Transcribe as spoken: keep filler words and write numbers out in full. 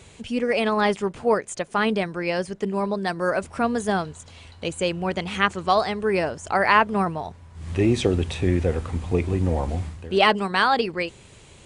Computer-analyzed reports to find embryos with the normal number of chromosomes. They say more than half of all embryos are abnormal. These are the two that are completely normal. The abnormality rate